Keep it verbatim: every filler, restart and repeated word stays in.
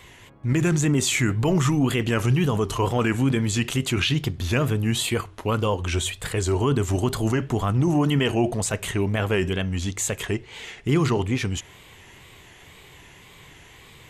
Mesdames et messieurs, bonjour et bienvenue dans votre rendez-vous de musique liturgique, bienvenue sur Point d'Orgue. Je suis très heureux de vous retrouver pour un nouveau numéro consacré aux merveilles de la musique sacrée. Et aujourd'hui, je me suis...